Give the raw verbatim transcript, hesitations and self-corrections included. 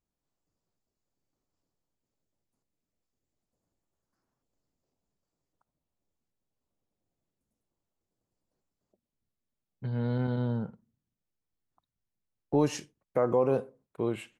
Hum, pois, agora, pois.